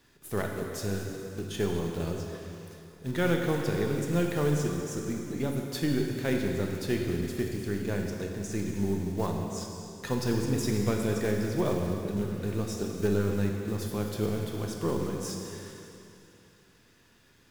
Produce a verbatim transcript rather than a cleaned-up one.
threat that, uh, that Chilwell does. And N'Golo Kanté, I mean, it's no coincidence that the, the other two occasions under Tuchel in his fifty-three games that they conceded more than once, Kanté was missing in both those games as well. And, and they lost at Villa and they lost five two at home to West Brom. It's,